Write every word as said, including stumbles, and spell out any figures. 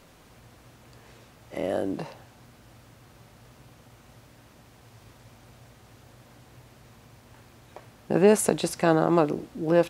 And now this, I just kind of, I'm going to lift